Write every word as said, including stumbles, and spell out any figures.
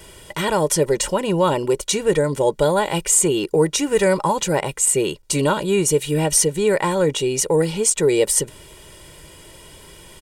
Adults over twenty-one with Juvederm Volbella X C or Juvederm Ultra X C. Do not use if you have severe allergies or a history of severe